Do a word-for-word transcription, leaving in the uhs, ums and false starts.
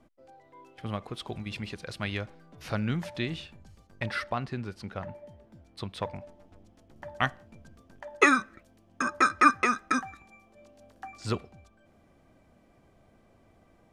Ich muss mal kurz gucken, wie ich mich jetzt erstmal hier vernünftig entspannt hinsetzen kann. Zum Zocken. So.